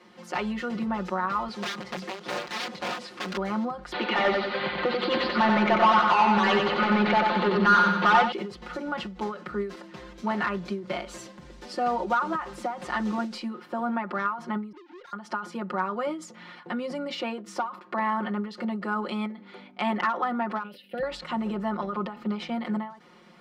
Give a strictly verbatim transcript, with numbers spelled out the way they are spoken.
So I usually do my brows with tinted makeup for glam looks because this keeps my makeup on all night. My makeup does not budge. It is pretty much bulletproof when I do this. So while that sets, I'm going to fill in my brows, and I'm using Anastasia Brow Wiz. I'm using the shade Soft Brown, and I'm just going to go in and outline my brows first, kind of give them a little definition, and then I like